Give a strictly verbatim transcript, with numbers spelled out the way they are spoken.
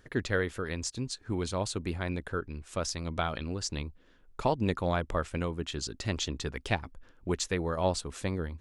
Secretary, for instance, who was also behind the curtain, fussing about and listening, called Nikolai Parfenovich's attention to the cap, which they were also fingering.